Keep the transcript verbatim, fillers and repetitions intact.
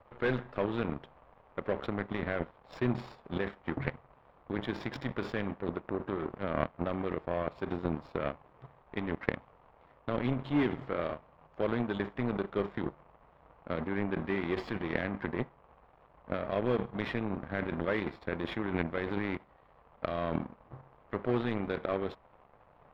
twelve thousand approximately have since left Ukraine, which is sixty percent of the total uh, number of our citizens uh, in Ukraine. Now in Kiev, uh, following the lifting of the curfew uh, during the day yesterday and today, uh, our mission had advised, had issued an advisory um, proposing that our